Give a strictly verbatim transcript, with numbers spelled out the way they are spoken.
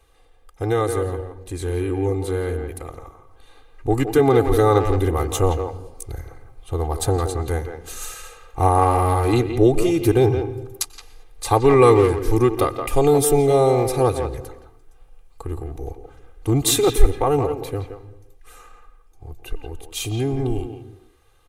안녕하세요. 디제이 우원재입니다. 모기 때문에 고생하는 분들이 많죠. 네, 저도 마찬가지인데 아, 이 모기들은 잡으려고 불을 딱 켜는 순간 사라집니다. 그리고 뭐 눈치가 되게 빠른 것 같아요. 뭐, 뭐 지능이